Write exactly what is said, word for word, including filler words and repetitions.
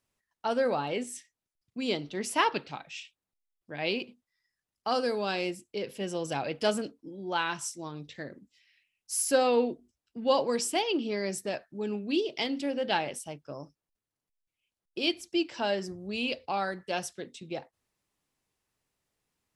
Otherwise, we enter sabotage, right? Otherwise, it fizzles out. It doesn't last long term. So what we're saying here is that when we enter the diet cycle, it's because we are desperate to get